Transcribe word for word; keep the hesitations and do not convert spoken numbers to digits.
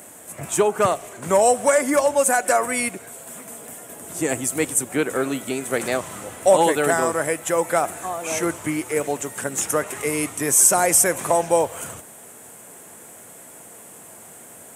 Joka. No way, he almost had that read. Yeah, he's making some good early gains right now. Okay, oh, there counter hit Joka oh, no. should be able to construct a decisive combo.